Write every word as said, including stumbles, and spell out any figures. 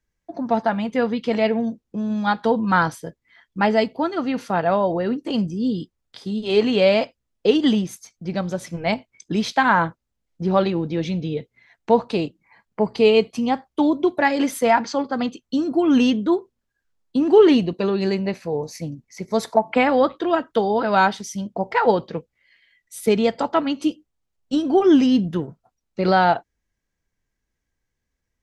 O comportamento eu vi que ele era um, um ator massa. Mas aí quando eu vi o Farol, eu entendi que ele é A-list, digamos assim, né? Lista A de Hollywood hoje em dia. Por quê? Porque tinha tudo para ele ser absolutamente engolido, engolido pelo Willem Dafoe, assim. Se fosse qualquer outro ator, eu acho assim, qualquer outro, seria totalmente engolido pela